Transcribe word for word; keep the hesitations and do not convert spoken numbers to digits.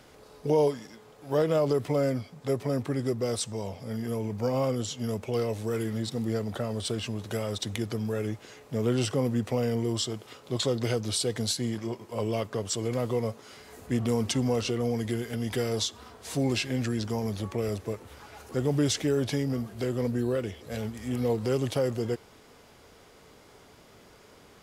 Well, right now they're playing they're playing pretty good basketball, and you know LeBron is you know playoff ready, and he's going to be having conversation with the guys to get them ready. You know they're just going to be playing loose. It looks like they have the second seed uh, locked up, so they're not going to be doing too much. They don't want to get any guys foolish injuries going into the players, but they're going to be a scary team, and they're going to be ready. And you know they're the type that they